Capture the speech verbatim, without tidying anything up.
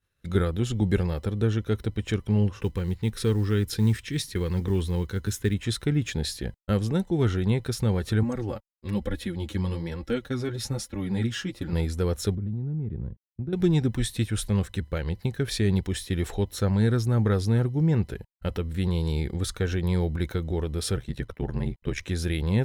Градус губернатор даже как-то подчеркнул, что памятник сооружается не в честь Ивана Грозного как исторической личности, а в знак уважения к основателям Орла. Но противники монумента оказались настроены решительно и сдаваться были не намерены. Дабы не допустить установки памятника, все они пустили в ход самые разнообразные аргументы, от обвинений в искажении облика города с архитектурной точки зрения